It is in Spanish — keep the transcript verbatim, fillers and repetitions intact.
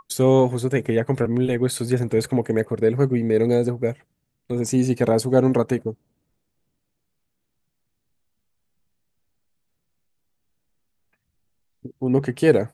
Justo, justo te quería comprarme un Lego estos días, entonces como que me acordé del juego y me dieron ganas de jugar. No sé si, si querrás jugar un ratico. Uno que quiera.